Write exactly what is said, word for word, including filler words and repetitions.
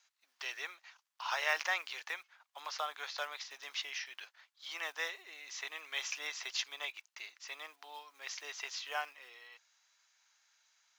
dedim. Hayalden girdim ama sana göstermek istediğim şey şuydu. Yine de e, senin mesleği seçimine gitti. Senin bu mesleği seçen e,